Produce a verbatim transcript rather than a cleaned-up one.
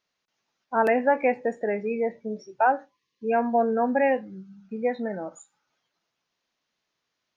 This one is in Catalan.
A l'est d'aquestes tres illes principals hi ha un bon nombre d'illes menors.